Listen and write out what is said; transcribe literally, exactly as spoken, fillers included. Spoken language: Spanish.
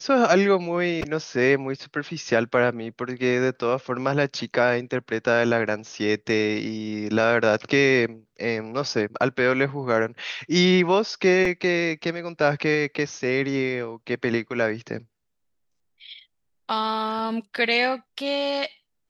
Eso es algo muy, no sé, muy superficial para mí, porque de todas formas la chica interpreta a la Gran Siete y la verdad que, eh, no sé, al peor le juzgaron. ¿Y vos qué, qué, qué me contabas? ¿Qué, qué serie o qué película viste? Am, creo que